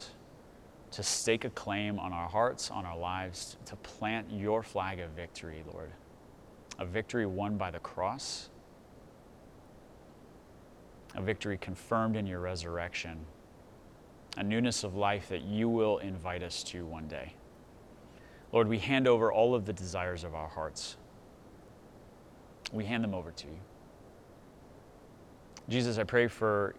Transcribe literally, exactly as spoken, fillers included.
to stake a claim on our hearts, on our lives, to plant your flag of victory, Lord. A victory won by the cross, a victory confirmed in your resurrection, a newness of life that you will invite us to one day. Lord, we hand over all of the desires of our hearts. We hand them over to you. Jesus, I pray for